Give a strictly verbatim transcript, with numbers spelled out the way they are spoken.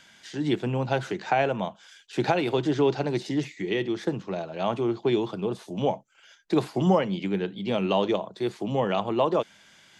十几分钟，它水开了嘛，水开了以后，这时候它那个其实血液就渗出来了，然后就会有很多的浮沫，这个浮沫你就给它一定要捞掉，这些浮沫然后捞掉。